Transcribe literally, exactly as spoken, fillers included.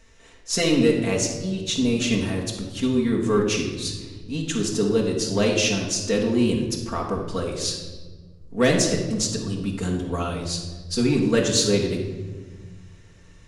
saying that as each nation had its peculiar virtues, each was to let its light shine steadily in its proper place. Rents had instantly begun to rise, so he had legislated